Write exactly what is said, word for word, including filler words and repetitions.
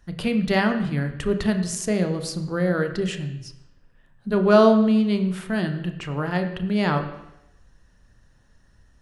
I came down here to attend a sale of some rare editions, and a well-meaning friend dragged me out.